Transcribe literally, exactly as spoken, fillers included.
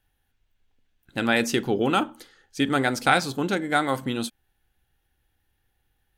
Dann war jetzt hier Corona. Sieht man ganz klar, es ist runtergegangen auf minus